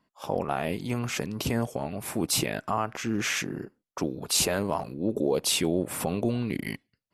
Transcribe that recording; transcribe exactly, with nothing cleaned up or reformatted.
后来应神天皇复遣阿知使主前往吴国求冯宫女，